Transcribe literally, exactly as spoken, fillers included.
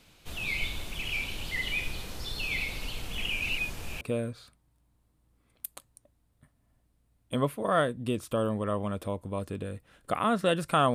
And before I get started on what I want to talk about today, 'cause honestly, I just kind of